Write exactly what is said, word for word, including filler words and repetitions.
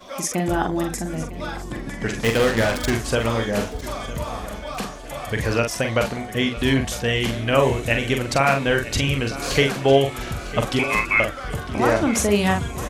He's going to go out and win Sunday. There's eight other guys, too, seven other guys. Because that's the thing about them eight dudes. They know at any given time their team is capable of getting up. A lot yeah. of them say you have